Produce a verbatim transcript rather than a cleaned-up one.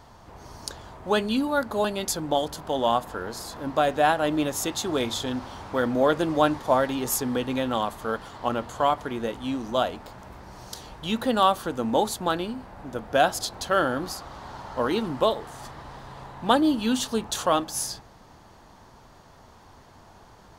When you are going into multiple offers, and by that I mean a situation where more than one party is submitting an offer on a property that you like, you can offer the most money, the best terms, or even both. Money usually trumps